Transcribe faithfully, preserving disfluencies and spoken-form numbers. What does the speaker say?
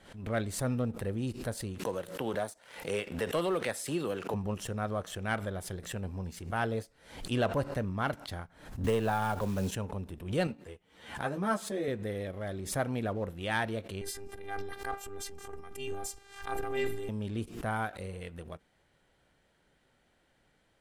realizando entrevistas y coberturas eh, de todo lo que ha sido el convulsionado accionar de las elecciones municipales y la puesta en marcha de la Convención Constituyente. Además eh, de realizar mi labor diaria, que es entregar las cápsulas informativas a través de mi lista eh, de WhatsApp.